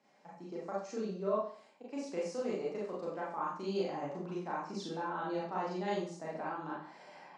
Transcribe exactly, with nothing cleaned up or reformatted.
che faccio io e che spesso vedete fotografati e eh, pubblicati sulla mia pagina Instagram.